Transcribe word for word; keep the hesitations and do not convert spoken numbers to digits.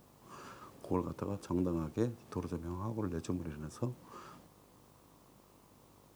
그걸 갖다가 정당하게 도로조명하고를 내줌으로 인해서